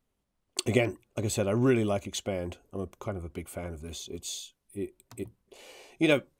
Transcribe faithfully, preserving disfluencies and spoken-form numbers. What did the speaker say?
again, like I said, I really like Expand. I'm a, kind of a big fan of this. It's it it you know,